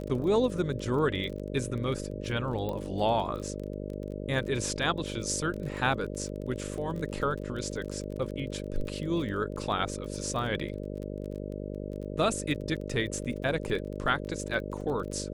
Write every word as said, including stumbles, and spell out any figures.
The will of the majority is the most general of laws, and it establishes certain habits which form the characteristics of each peculiar class of society. Thus it dictates the etiquette practiced at courts